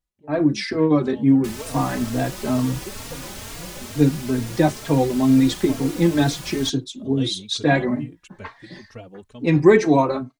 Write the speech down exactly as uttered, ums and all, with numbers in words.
I would sure that you would find that um, the, the death toll among these people in Massachusetts was staggering. In Bridgewater,